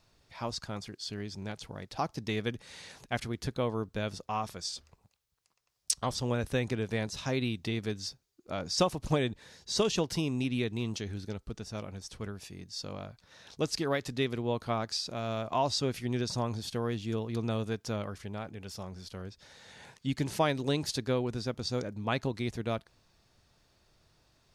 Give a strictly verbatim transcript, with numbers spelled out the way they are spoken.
house concert series, and that's where I talked to David after we took over Bev's office. I also want to thank in advance Heidi, David's uh, self-appointed social team media ninja, who's going to put this out on his Twitter feed. So uh, let's get right to David Wilcox. Uh, also, if you're new to Songs and Stories, you'll you'll know that, uh, or if you're not new to Songs and Stories, you can find links to go with this episode at michael gaither dot com.